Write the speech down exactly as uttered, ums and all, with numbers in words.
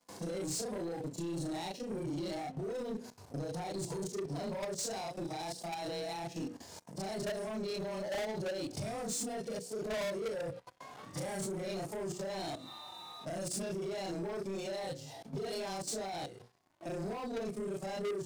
Today was several local teams in action. We begin at Boylan, where the Titans hosted Glenbard South in Class five A action. The Titans had a run game going all day. Terrence Smith gets the call here. Terrence will gain a first down. Then Smith again, working the edge, getting outside, and rumbling through defenders.